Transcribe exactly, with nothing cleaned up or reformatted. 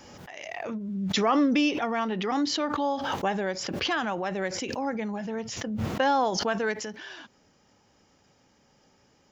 drum beat around a drum circle, whether it's the piano, whether it's the organ, whether it's the bells, whether it's a